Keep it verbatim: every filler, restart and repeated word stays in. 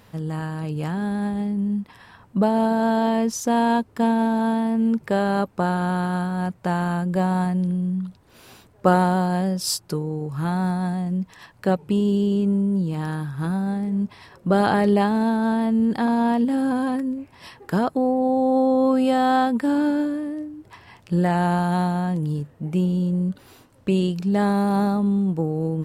Layan basakan kapatagan, pastuhan kapinyahan, baalan-alan kauyagan, langit din piglambong